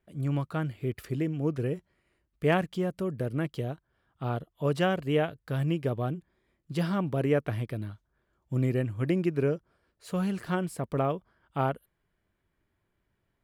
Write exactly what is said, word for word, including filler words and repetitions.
ᱧᱩᱢᱟᱠᱟᱱ hit film ᱢᱩᱫᱽᱨᱮ ᱯᱭᱟᱨ ᱠᱤᱭᱟ ᱛᱳ ᱰᱚᱨᱱᱟ ᱠᱮᱭᱟ ᱟᱨ ᱚᱣᱡᱟᱨ ᱨᱮᱭᱟᱜ ᱠᱟᱹᱦᱱᱤ ᱜᱟᱵᱟᱱ, ᱡᱟᱦᱟᱸ ᱵᱟᱨᱭᱟ ᱛᱟᱦᱮᱸᱠᱟᱱᱟ ᱩᱱᱤ ᱨᱮᱱ ᱦᱩᱰᱤᱧ ᱜᱤᱫᱽᱨᱟᱹ ᱥᱳᱦᱮᱞ ᱠᱷᱟᱱ ᱥᱟᱯᱲᱟᱣ ᱟᱨ